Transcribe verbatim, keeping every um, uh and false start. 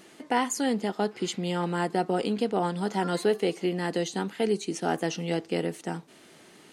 بحث و انتقاد پیش می آمد و با اینکه با آنها تناسب فکری نداشتم خیلی چیزها ازشون یاد گرفتم.